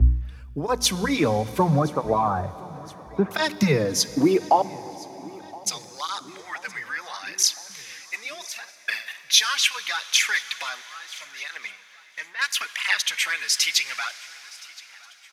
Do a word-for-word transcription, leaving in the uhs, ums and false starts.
What's real from what's a lie? The fact is, we all... It's a lot more than we realize. In the Old Testament, Joshua got tricked by lies from the enemy. And that's what Pastor Trent is teaching about